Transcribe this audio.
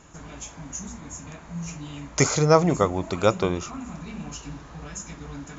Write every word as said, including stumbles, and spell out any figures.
ты хреновню как будто готовишь